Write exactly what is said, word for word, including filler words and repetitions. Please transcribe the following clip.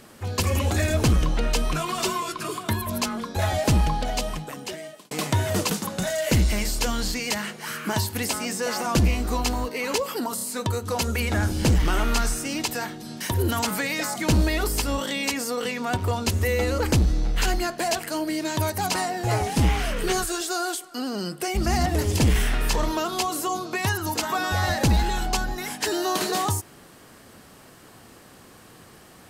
Como eu, não há outro. És tão gira, mas precisas de alguém como eu, moço que combina. Mamacita, não vês que o meu sorriso rima com teu? A minha pele combina com a tua pele. Meus os dois, hum, tem mel. Formamos um belo par no nosso